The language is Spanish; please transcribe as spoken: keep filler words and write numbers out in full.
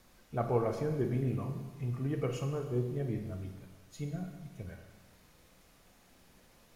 La población de Vinh Long incluye personas de etnia vietnamita, china y khmer.